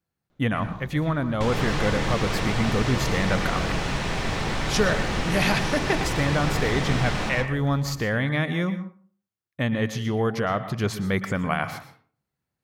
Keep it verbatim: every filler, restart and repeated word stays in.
You know, if you want to know if you're good at public speaking, go do stand-up comedy. Sure, yeah. Stand on stage and have everyone staring at you, and it's your job to just make them laugh.